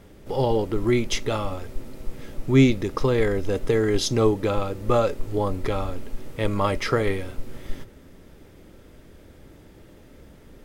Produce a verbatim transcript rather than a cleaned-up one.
all to reach God. We declare that there is no God but one God, and Maitreya.